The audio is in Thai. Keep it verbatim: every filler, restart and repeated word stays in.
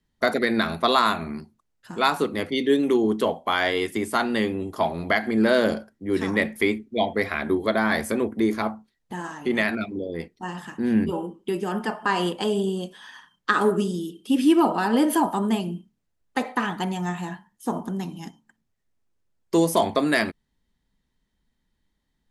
ก็จะเป็นหนังฝรั่งล่าสุดค่ะเนี่ยพี่ดึ่งดูจบไปซีซั่นหนึ่งของแบ็กมิลเลอร์อยู่ใน ค่ะ Netflix ลองไปหาดูก็ได้สนุกดีครับได้ได้พี่แนะนำเลยได้ค่ะอืมเดี๋ยวเดี๋ยวย้อนกลับไปไอ อาร์ โอ วี ที่พี่บอกว่าเล่นสองตำแหน่งแตกต่างกันยังไงคะสองตำแหน่งเนี้ยตัวสองตำแหน่ง